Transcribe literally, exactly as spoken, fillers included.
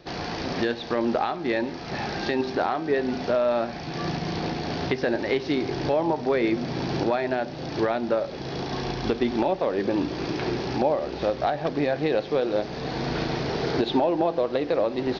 just from the ambient, since the ambient uh, is an A C form of wave, why not run the the big motor even more? So I have here here as well uh, the small motor later on. This is